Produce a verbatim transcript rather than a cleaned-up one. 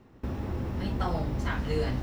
ไม่ตรงสามเดือน